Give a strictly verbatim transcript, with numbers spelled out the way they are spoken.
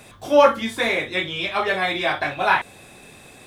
โคตรพิเศษอย่างนี้เอายังไงดีอะแต่งเมื่อไหร่